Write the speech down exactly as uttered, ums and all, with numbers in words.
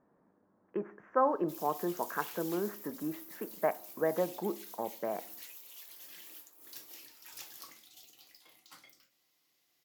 It's so important for customers to give feedback, whether good or bad.